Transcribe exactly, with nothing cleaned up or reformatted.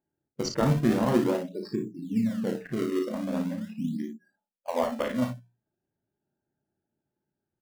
das ganze Jahr über interessiert sich niemand dafür, wie es anderen Menschen geht. Aber an Weihnachten